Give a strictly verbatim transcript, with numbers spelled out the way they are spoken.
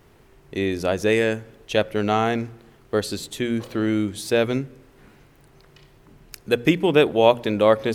is Isaiah chapter nine, verses two through seven. The people that walked in darkness